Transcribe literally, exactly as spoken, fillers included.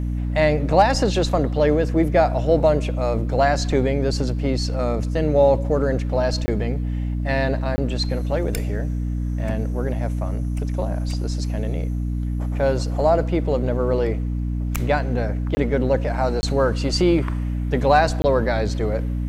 And glass is just fun to play with. We've got a whole bunch of glass tubing. This is a piece of thin wall quarter inch glass tubing. And I'm just going to play with it here. And we're going to have fun with glass. This is kind of neat. Because a lot of people have never really gotten to get a good look at how this works. You see the glass blower guys do it.